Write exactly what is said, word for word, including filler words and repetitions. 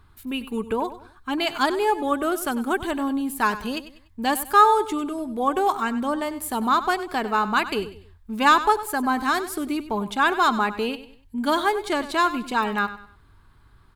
બિકુટો અને અન્ય બોડો સંગઠનોની સાથે દસકાઓ જૂનું બોડો આંદોલન સમાપન કરવા માટે વ્યાપક સમાધાન સુધી પહોંચાડવા માટે ગહન ચર્ચા વિચારણા